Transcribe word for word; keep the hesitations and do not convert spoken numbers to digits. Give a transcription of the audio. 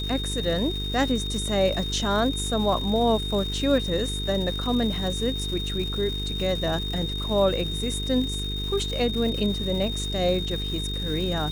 Accident, that is to say a chance somewhat more fortuitous than the common hazards which we group together and call existence, pushed Edwin into the next stage of his career.